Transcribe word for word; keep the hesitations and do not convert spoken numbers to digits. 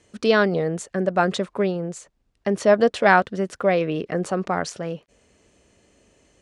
the onions and a bunch of greens, and serve the trout with its gravy and some parsley.